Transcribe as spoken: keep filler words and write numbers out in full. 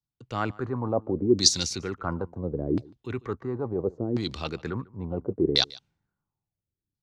താൽപ്പര്യമുള്ള പുതിയ ബിസിനസ്സുകൾ കണ്ടെത്തുന്നതിനായി ഒരു പ്രത്യേക വ്യവസായ വിഭാഗത്തിലും നിങ്ങൾക്ക് തിരയാം.